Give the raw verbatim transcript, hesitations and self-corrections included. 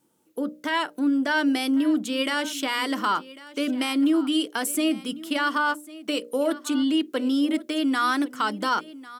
उत्थै उं'दा मैन्यू जेह्ड़ा शैल हा ते मैन्यू गी असें दिक्खेआ हा ते ओह् चिल्ली पनीर ते नान खाद्धा